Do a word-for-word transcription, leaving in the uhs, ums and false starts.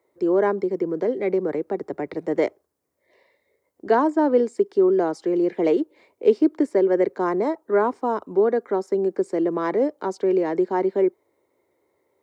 ஓராம் தேதி முதல் நடைமுறைப்படுத்தப்பட்டிருந்தது. காசாவில் சிக்கியுள்ள ஆஸ்திரேலியர்களை எகிப்து செல்வதற்கான ராஃபா போர்டர் கிராசிங்குக்கு செல்லுமாறு ஆஸ்திரேலிய அதிகாரிகள்